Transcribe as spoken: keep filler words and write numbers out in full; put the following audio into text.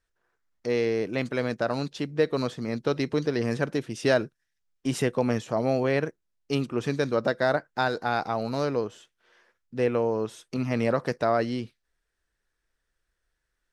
eh, le implementaron un chip de conocimiento tipo inteligencia artificial y se comenzó a mover, incluso intentó atacar al- a, a uno de los, de los ingenieros que estaba allí.